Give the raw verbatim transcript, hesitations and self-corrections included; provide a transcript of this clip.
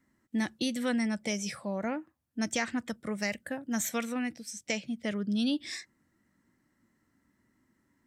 на идване на тези хора, на тяхната проверка, на свързването с техните роднини.